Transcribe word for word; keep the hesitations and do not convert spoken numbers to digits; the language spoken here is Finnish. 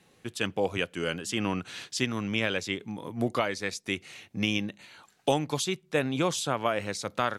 nyt sen pohjatyön sinun, sinun mielesi mukaisesti, niin onko sitten jossain vaiheessa tarkoitus